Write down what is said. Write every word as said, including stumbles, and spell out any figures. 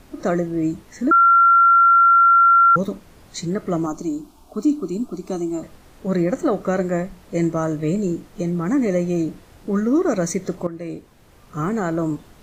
தழுவி சில போதும், சின்ன பிள்ளை மாதிரி குதி குதின்னு குதிக்காதீங்க, ஒரு இடத்துல உட்காருங்க என்பாள் வேணி என் மனநிலையை உள்ளூர ரசித்து கொண்டே. ஆனாலும்